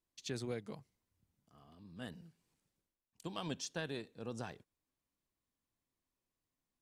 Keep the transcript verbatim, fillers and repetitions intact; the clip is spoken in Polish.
złego. Amen. Tu mamy cztery rodzaje.